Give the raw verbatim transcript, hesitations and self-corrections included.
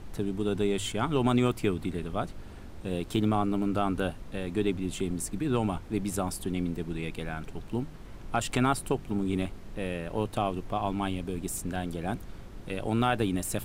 tabii burada yaşayan Romaniot Yahudileri var. E, kelime anlamından da e, görebileceğimiz gibi Roma ve Bizans döneminde buraya gelen toplum. Aşkenaz toplumu yine e, Orta Avrupa, Almanya bölgesinden gelen. E, onlar da yine Sef